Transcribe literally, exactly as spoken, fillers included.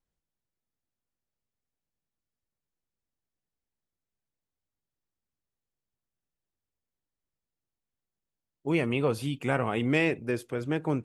Uy, amigo, sí, claro, ahí me, después me contaste